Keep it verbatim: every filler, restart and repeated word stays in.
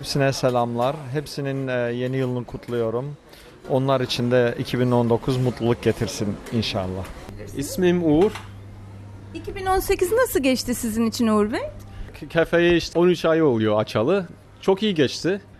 Hepsine selamlar. Hepsinin yeni yılını kutluyorum. Onlar için de iki bin on dokuz mutluluk getirsin inşallah. İsmim Uğur. iki bin on sekiz nasıl geçti sizin için Uğur Bey? Kafeyi işte on üç ay oluyor açalı. Çok iyi geçti.